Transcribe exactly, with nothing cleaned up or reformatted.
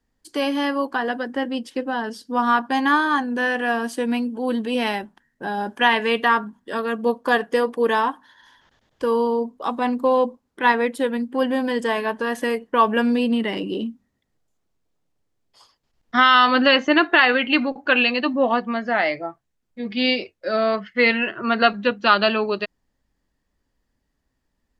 Stay है वो काला पत्थर बीच के पास, वहां पे ना अंदर स्विमिंग पूल भी है, प्राइवेट। आप अगर बुक करते हो पूरा तो अपन को प्राइवेट स्विमिंग पूल भी मिल जाएगा, तो ऐसे प्रॉब्लम भी नहीं रहेगी। हाँ मतलब ऐसे ना प्राइवेटली बुक कर लेंगे तो बहुत मजा आएगा, क्योंकि अ, फिर मतलब जब ज्यादा लोग होते